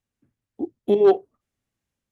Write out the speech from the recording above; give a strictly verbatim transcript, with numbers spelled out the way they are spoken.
おお。